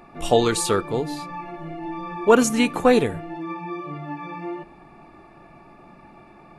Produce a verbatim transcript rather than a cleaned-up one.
Polar circles. What is the equator?